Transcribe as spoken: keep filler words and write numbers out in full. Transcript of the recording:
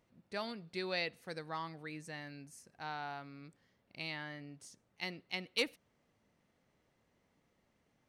don't do it for the wrong reasons. Um, and, and, and if